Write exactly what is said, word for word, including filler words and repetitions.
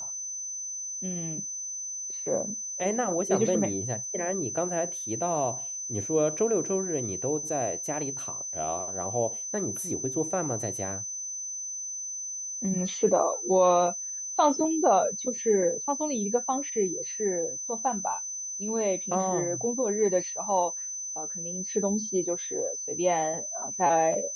嗯，是，哎，那我想也就是每问你一下，既然你刚才提到你说周六周日你都在家里躺着，然后那你自己会做饭吗？在家？嗯，是的，我放松的，就是放松的一个方式也是做饭吧，因为平时哦工作日的时候，呃，肯定吃东西就是随便呃在